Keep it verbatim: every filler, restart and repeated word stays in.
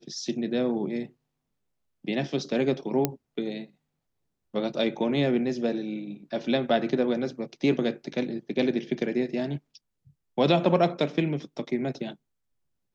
في السن ده وإيه بينفذ طريقة هروب آه، بقت أيقونية بالنسبة للأفلام بعد كده. بقى الناس بقى كتير بقت تكل- تجلد الفكرة ديت يعني. وده يعتبر أكتر فيلم في التقييمات يعني.